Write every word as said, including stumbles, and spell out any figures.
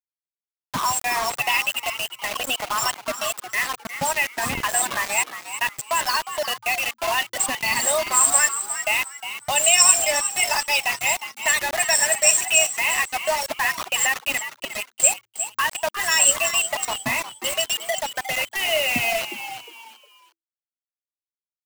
அவங்க அவங்க டாடி கிட்ட பேசினாங்க, நீங்க மாமா கிட்ட பேசுங்க. அவங்க போன் எடுத்தாங்க, ஹலோன்னாங்க. நான் சும்மா லாஸ்ட்ல இருக்காங்க ரெண்டு வார்த்தை சொன்னேன், ஹலோ மாமா. உடனே அவங்க வந்து லாக் ஆயிட்டாங்க. நான் அதுக்கப்புறம் நல்லா பேசிட்டே இருந்தேன். அதுக்கப்புறம் அவங்க ஃபேமிலி எல்லாருமே எனக்கு பேசி அதுக்கப்புறம் நான் எங்க வீட்டுல சொன்னேன். எங்க வீட்டுல சொன்ன பிறகு